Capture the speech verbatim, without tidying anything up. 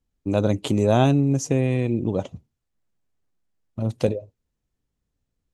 la tranquilidad en ese lugar. Me gustaría.